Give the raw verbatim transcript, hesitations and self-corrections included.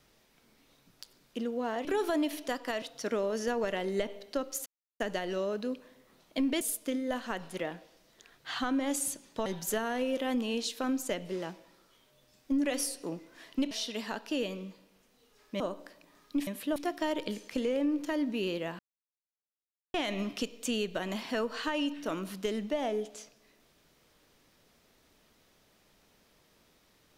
Il-war prova niftakar Rosa wara l-laptop sa dalodu imbistilla ħadra, ħames pol bżajra nixfa msebla. Nresqu, nibxriħa kien. Minok, niftakar il-klim tal-bira. Hemm kittiba neħew ħajthom f'dil belt.